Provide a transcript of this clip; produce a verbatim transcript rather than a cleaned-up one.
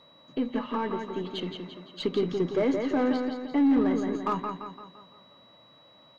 If the hardest teacher, she gives the test first and the lesson after.